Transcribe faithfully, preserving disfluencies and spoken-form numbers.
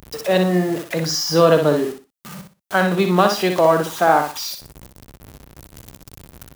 inexorable, and we must record facts.